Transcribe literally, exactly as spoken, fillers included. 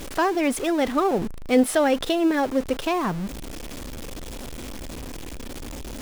Father's ill at home, and so I came out with the cab."